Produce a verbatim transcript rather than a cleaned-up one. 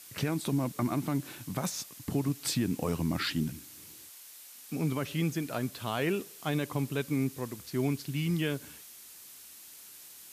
Erklär uns doch mal am Anfang, was produzieren eure Maschinen? Unsere Maschinen sind ein Teil einer kompletten Produktionslinie.